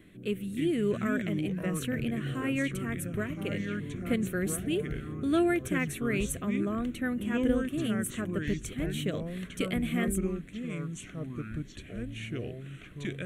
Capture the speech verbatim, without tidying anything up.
if you are an investor in a higher tax bracket. Conversely, lower tax rates on long-term capital gains have the potential to enhance